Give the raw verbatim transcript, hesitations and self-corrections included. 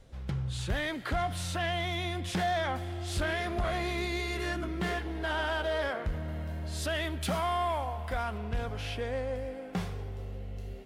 Same cup, same chair, same weight in the midnight air, same talk I never shared.